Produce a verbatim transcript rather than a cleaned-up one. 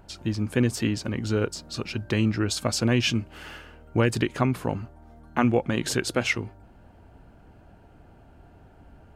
these infinities and exerts such a dangerous fascination? Where did it come from? And what makes it special?